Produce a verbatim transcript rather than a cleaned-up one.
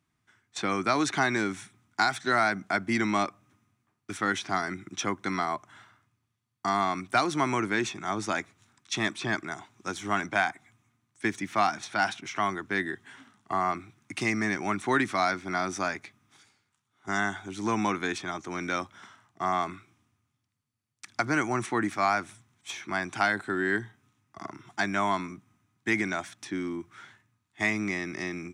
So that was kind of, after I, I beat him up the first time and choked him out, um, that was my motivation. I was like, champ, champ now. Let's run it back. fifty-fives, faster, stronger, bigger. Um, it came in at one forty-five, and I was like, eh, there's a little motivation out the window. Um, I've been at one forty-five my entire career. Um, I know I'm big enough to hang and, and